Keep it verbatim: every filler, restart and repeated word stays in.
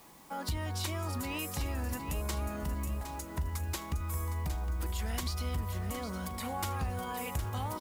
Chills me to the bone, but drenched in vanilla twilight.